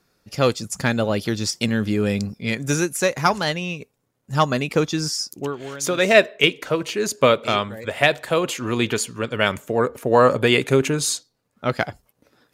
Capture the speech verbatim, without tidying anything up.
coach, it's kind of like you're just interviewing. Does it say how many how many coaches were, were in so this? They had eight coaches, but eight, um right? the head coach really just went around four four of the eight coaches. Okay.